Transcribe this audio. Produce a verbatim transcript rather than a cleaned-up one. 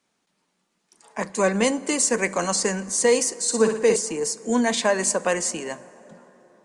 Actualmente se reconocen seis subespecies, una ya desaparecida.